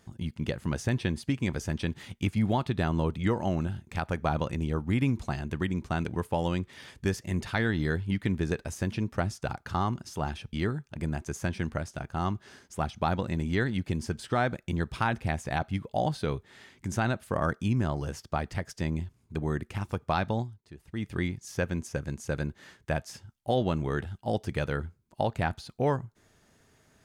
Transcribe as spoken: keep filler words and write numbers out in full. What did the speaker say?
you can get from Ascension. Speaking of Ascension, if you want to download your own Catholic Bible in a year reading plan, the reading plan that we're following this entire year, you can visit ascensionpress.com slash year. Again, that's ascensionpress.com slash Bible in a year. You can subscribe in your podcast app. You also can sign up for our email list by texting the word Catholic Bible to three three seven seven seven. That's all one word, all together, all caps, or